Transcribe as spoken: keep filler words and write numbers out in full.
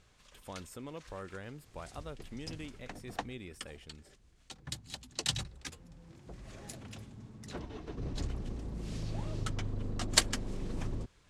to find similar programs by other community access media stations.